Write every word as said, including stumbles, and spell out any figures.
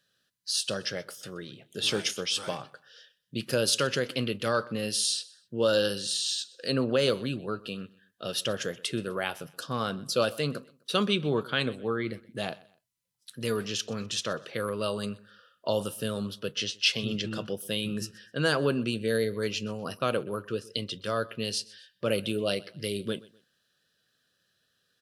Star Trek three, The Search right, for Spock. Right. Because Star Trek Into Darkness was, in a way, a reworking of Star Trek two, The Wrath of Khan. So I think some people were kind of worried that they were just going to start paralleling all the films, but just change mm-hmm. a couple things. Mm-hmm. And that wouldn't be very original. I thought it worked with Into Darkness, but I do like they went